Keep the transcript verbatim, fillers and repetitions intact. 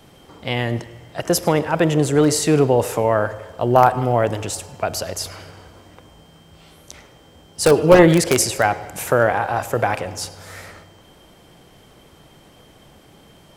And at this point, App Engine is really suitable for a lot more than just websites. So what are use cases for, app, for, uh, for backends?